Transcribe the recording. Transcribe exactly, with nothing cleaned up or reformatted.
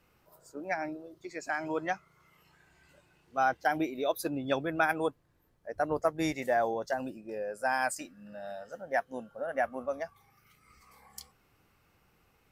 Xuống nhà chiếc xe sang luôn nhá. Và trang bị thì option thì nhiều miên man luôn. Đấy, tắp lô tắp đi thì đều trang bị da xịn rất là đẹp luôn, có rất là đẹp luôn vâng nhá.